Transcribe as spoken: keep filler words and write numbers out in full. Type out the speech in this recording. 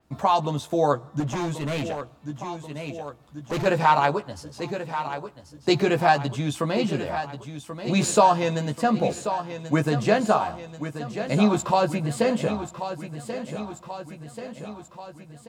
problems for the Jews in Asia. The Jews in Asia. They could have had eyewitnesses. They could have had eyewitnesses. They could have had the Jews from Asia there. We saw him in the temple with a Gentile, and he was causing dissension. He was causing dissension. He was causing dissension.